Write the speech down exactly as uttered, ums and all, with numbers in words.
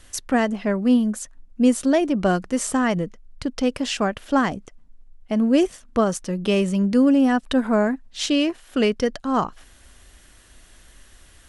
spread her wings, Miss Ladybug decided to take a short flight, and with Buster gazing dully after her, she flitted off.